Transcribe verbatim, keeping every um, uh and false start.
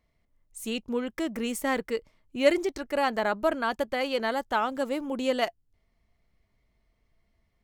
Seat முழுக்க கிரீஸா இருக்கு, எரிஞ்சுட்டு இருக்குற அந்த ரப்பர் நாத்தத்த என்னால தாங்கவே முடியல.